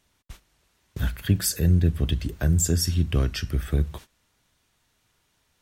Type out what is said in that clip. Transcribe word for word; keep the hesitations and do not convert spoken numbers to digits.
Nach Kriegsende wurde die ansässige deutsche Bevölkerung